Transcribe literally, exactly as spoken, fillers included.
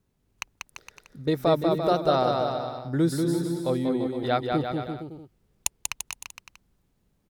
Befa butata blusu oyu yakutu.